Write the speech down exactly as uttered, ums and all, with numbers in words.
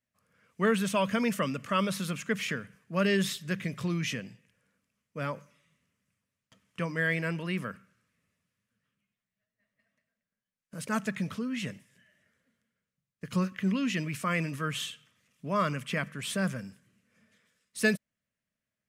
Where is this all coming from? The promises of Scripture. What is the conclusion? Well, don't marry an unbeliever. That's not the conclusion. The conclusion we find in verse one of chapter seven. Since